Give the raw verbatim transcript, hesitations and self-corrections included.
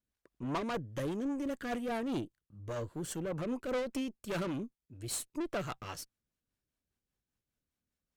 मम दैनन्दिनकार्याणि बहु सुलभं करोतीत्यहं विस्मितः आसम्।